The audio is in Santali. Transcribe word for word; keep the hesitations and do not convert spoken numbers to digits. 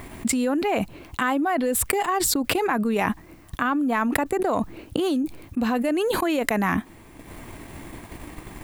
ᱡᱤᱭᱚᱱ ᱨᱮ ᱟᱭᱢᱟ ᱨᱟᱹᱥᱠᱟᱹ ᱟᱨ ᱥᱩᱠᱷᱮᱢ ᱟᱹᱜᱩᱭᱟ᱾ ᱟᱢ ᱧᱟᱢ ᱠᱟᱛᱮ ᱫᱚ ᱤᱧ ᱵᱷᱟᱹᱜᱟᱹᱱᱤᱧ ᱦᱩᱭ ᱟᱠᱟᱱᱟ᱾